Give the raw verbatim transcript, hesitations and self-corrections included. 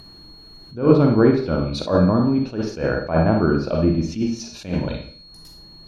Those on gravestones are normally placed there by members of the deceased's family.